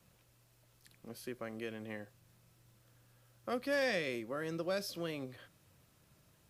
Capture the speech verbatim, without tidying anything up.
Let's see if I can get in here. Okay, we're in the West Wing.